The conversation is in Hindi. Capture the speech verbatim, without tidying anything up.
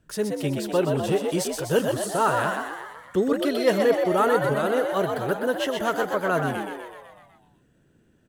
किंग्स पर मुझे इस कदर गुस्सा आया, टूर के लिए हमें पुराने धुराने और गलत नक्शे उठाकर पकड़ा दिए।